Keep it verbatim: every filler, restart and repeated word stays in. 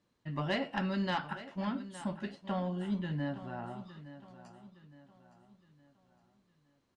Bray amena à point son petit Henri de Navarre.